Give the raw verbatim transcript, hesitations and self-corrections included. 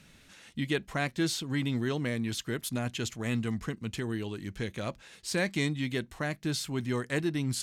You get practice reading real manuscripts, not just random print material that you pick up. Second, you get practice with your editing